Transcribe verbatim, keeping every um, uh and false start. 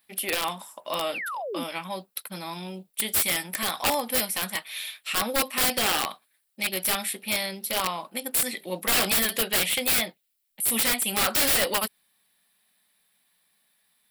剧，然后呃呃，然后可能之前看哦，对，我想起来，韩国拍的那个僵尸片叫那个字，我不知道我念的对不对，是念《釜山行》吗？对对，我